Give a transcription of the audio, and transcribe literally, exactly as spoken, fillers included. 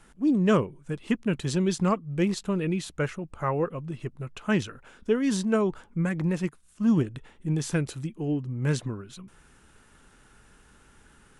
We know that hypnotism is not based on any special power of the hypnotizer. There is no magnetic fluid in the sense of the old mesmerism.